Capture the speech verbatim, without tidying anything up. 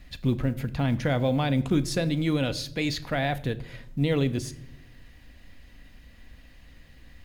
This blueprint for time travel might include sending you in a spacecraft at nearly the